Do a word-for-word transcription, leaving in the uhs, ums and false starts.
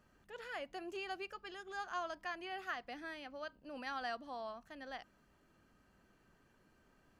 ก็ถ่ายเต็มที่แล้วพี่ก็ไปเลือกเลือกเอาละกันที่จะถ่ายไปให้อะเพราะว่าหนูไม่เอาแล้วพอแค่นั้นแหละ